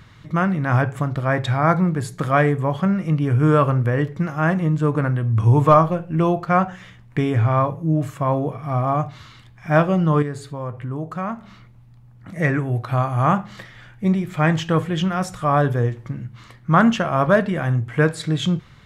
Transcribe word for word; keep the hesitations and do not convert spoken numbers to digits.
man innerhalb von drei Tagen bis drei Wochen in die höheren Welten ein, in sogenannte Bhuvar-Loka, B H U V A R, neues Wort Loka, L O K A, in die feinstofflichen Astralwelten. Manche aber, die einen plötzlichen